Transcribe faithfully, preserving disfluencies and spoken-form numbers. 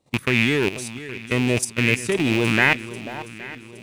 for years in this in the city with Matt.